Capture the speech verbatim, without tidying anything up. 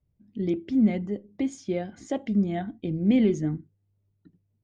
Les pinèdes, pessières, sapinières et mélèzins.